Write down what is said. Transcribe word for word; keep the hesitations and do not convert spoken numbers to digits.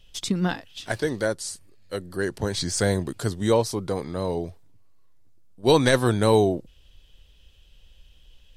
too much. I think that's a great point she's saying, because we also don't know. We'll never know